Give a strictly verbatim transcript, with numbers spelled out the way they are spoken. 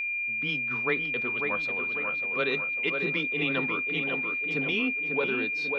be great if it was Marcelo Zuniga, but it, it could be any number of people. To me, whether it's